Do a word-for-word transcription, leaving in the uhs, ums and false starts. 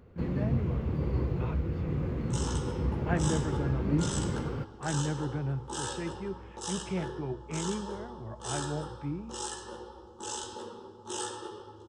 I'm never going to leave you. I'm never going to forsake you. You can't go anywhere where I won't be.